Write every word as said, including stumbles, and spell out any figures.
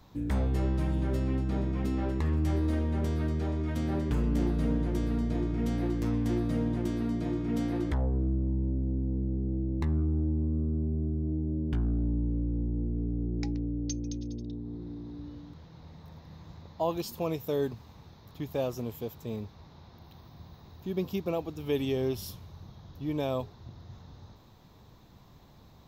August twenty-third, two thousand fifteen. If you've been keeping up with the videos, you know